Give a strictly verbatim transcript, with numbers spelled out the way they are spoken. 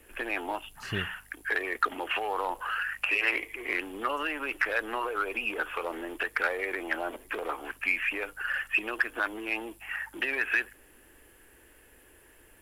tenemos sí. eh, como foro, que eh, no debe caer, no debería solamente caer en el ámbito de la justicia, sino que también debe ser